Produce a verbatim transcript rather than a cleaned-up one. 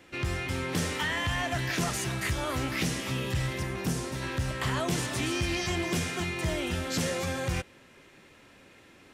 And across the concrete, I was dealing with the danger.